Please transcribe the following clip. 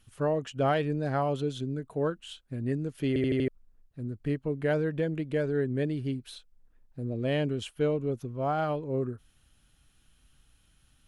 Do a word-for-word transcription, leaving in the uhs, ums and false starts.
Frogs died in the houses, in the courts, and in the field, and the people gathered them together in many heaps, and the land was filled with a vile odor.